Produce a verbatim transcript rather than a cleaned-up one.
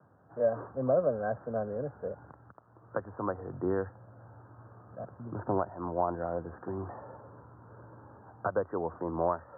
Yeah, it might have been an accident on the interstate. Like if somebody hit a deer. I'm just going to let him wander out of the screen. I bet you we'll see more.